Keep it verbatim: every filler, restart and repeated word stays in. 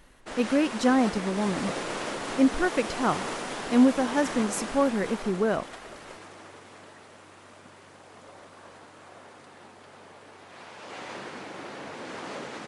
a great giant of a woman, in perfect health, and with a husband to support her if he will.